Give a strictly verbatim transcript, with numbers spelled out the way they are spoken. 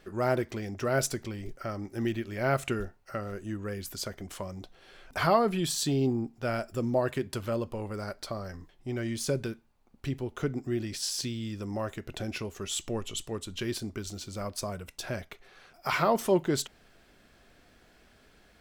radically and drastically um, immediately after uh, you raised the second fund. How have you seen that the market develop over that time? You know, you said that people couldn't really see the market potential for sports or sports adjacent businesses outside of tech. How focused